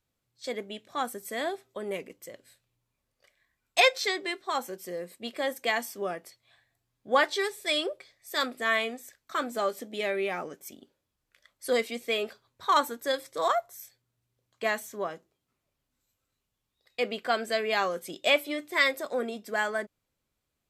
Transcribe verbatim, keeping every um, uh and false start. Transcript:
Should it be positive or negative? It should be positive because guess what? What you think sometimes comes out to be a reality. So if you think positive thoughts, guess what? It becomes a reality. If you tend to only dwell on